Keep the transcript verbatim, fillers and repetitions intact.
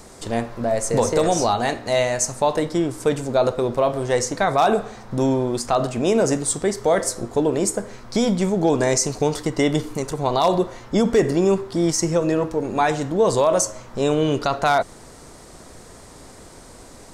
Né, da S S S. Bom, então vamos lá, né? Essa foto aí que foi divulgada pelo próprio Jaircy Carvalho, do estado de Minas e do Super Esportes, o colunista, que divulgou, né, esse encontro que teve entre o Ronaldo e o Pedrinho, que se reuniram por mais de duas horas em um Qatar